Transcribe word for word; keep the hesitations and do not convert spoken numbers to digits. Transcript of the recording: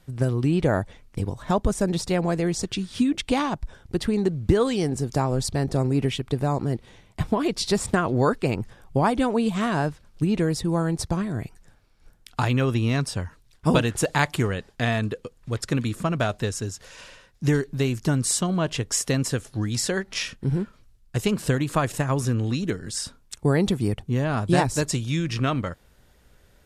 the leader. They will help us understand why there is such a huge gap between the billions of dollars spent on leadership development and why it's just not working. Why don't we have leaders who are inspiring? I know the answer, oh. but it's accurate. And what's going to be fun about this is they're, they've done so much extensive research. Mm-hmm. I think thirty-five thousand leaders were interviewed. Yeah, that, yes. that's a huge number.